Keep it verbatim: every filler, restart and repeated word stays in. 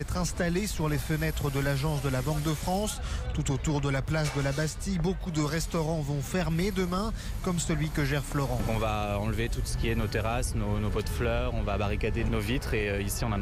être installés sur les fenêtres de l'agence de la Banque de France. Tout autour de la place de la Bastille, beaucoup de restaurants vont fermer demain, comme celui que gère Florent. On va enlever tout ce qui est nos terrasses, nos, nos pots de fleurs, on va barricader nos vitres et ici on a